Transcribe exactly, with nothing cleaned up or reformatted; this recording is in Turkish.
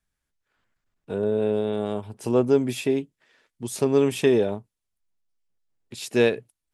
Ee, hatırladığım bir şey. Bu sanırım şey ya. İşte